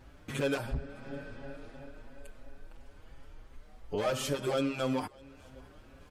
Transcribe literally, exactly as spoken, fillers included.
له وأشهد أن محمدا